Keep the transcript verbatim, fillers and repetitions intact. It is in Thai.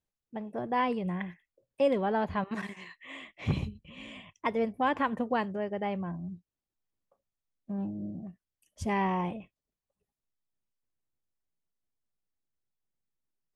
มันก็ได้อยู่นะเอ๊ะหรือว่าเราทำอาจจะเป็นเพราะว่าทำทุกวันด้วยก็ได้มั้งอืมใช่